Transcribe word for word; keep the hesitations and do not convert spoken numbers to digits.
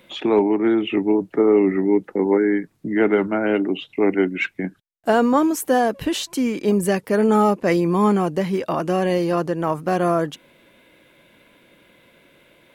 Slavurez života, života vay گرمال استرالیشکی. ما مسته پشتی امضا کرنا پیمان دهی آدار یاد نوبراج